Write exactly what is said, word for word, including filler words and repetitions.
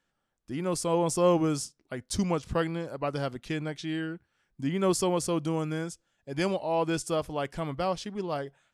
Do you know so-and-so was like too much pregnant, about to have a kid next year? Do you know so-and-so doing this? And then when all this stuff like come about, she'd be like,